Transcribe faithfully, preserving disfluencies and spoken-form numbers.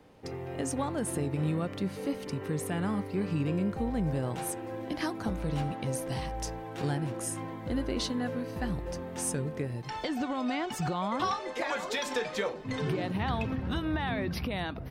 as well as saving you up to fifty percent off your heating and cooling bills. And how comforting is that? Lennox. Innovation never felt so good. Is the romance gone? It was just a joke. Get help. The Marriage Camp.